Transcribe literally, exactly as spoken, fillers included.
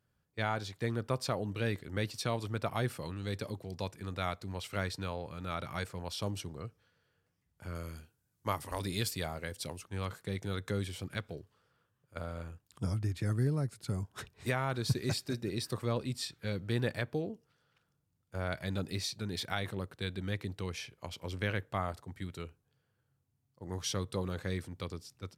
Ja, dus ik denk dat dat zou ontbreken. Een beetje hetzelfde als met de iPhone. We weten ook wel dat inderdaad, toen was vrij snel uh, na de iPhone was Samsung er. Uh, maar vooral die eerste jaren heeft Samsung heel erg gekeken naar de keuzes van Apple. Uh, nou, dit jaar weer lijkt het zo. Ja, dus er is, er is toch wel iets uh, binnen Apple. Uh, en dan is, dan is eigenlijk de, de Macintosh als, als werkpaardcomputer ook nog zo toonaangevend dat het... Dat,